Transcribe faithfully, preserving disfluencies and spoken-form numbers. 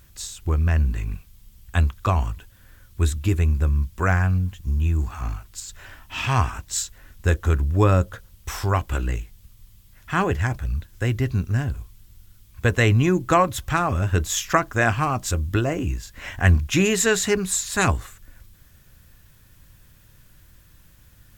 hearts were mending, and God was giving them brand new hearts, hearts that could work properly. How it happened, they didn't know. But they knew God's power had struck their hearts ablaze, and Jesus himself